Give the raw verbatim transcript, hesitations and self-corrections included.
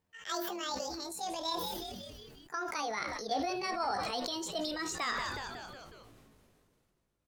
はい、スマイリー編集部です。今回はイレブンラボを体験してみました。